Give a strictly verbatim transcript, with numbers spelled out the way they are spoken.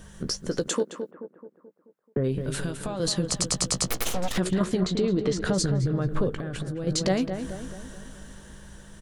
that the story of her father's hotel have nothing to do with this cousin whom I put out of the way today?